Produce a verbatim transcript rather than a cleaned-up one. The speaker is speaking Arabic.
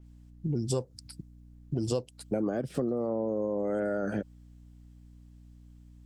بالظبط. بالظبط. لما عرفوا انه